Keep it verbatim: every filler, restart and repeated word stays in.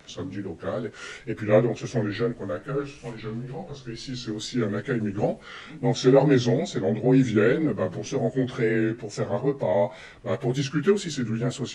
samedi local. Et puis là, donc, ce sont les jeunes qu'on accueille, ce sont les jeunes migrants, parce qu'ici, c'est aussi un accueil migrant. Donc, c'est leur maison, c'est l'endroit où ils viennent, bah, pour se rencontrer, pour faire un repas, bah, pour discuter aussi, c'est du lien social.